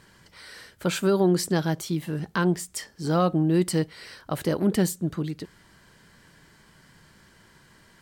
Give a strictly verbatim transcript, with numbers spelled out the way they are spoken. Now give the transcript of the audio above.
Verschwörungsnarrative, Angst, Sorgen, Nöte auf der untersten politischen